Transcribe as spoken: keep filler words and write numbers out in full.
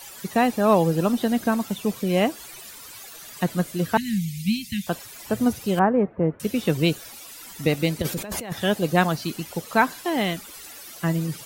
מפסיקה את האור, וזה לא משנה כמה חשוך יהיה, את מצליחה להביא, את קצת מזכירה לי את ציפי שביט, באינטרפרטציה אחרת לגמרי, שהיא כל כך, אני